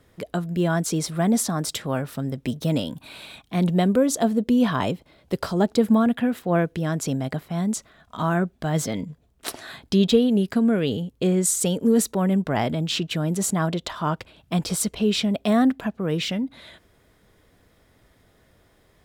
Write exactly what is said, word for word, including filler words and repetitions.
of Beyoncé's Renaissance tour from the beginning, and members of the Beehive, the collective moniker for Beyoncé mega fans, are buzzin'. D J Nico Marie is Saint Louis born and bred, and she joins us now to talk anticipation and preparation